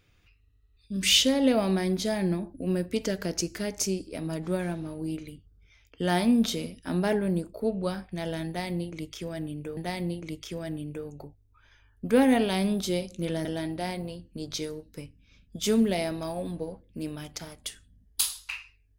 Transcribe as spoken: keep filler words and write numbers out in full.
Mshale wa manjano umepita katikati ya maduara mawili. La nje ambalo ni kubwa na la ndani likiwa ni ndogo. Ndani likiwa ni ndogo. Duara la nje ni la la ndani ni jeupe. Jumla ya maumbo ni matatu.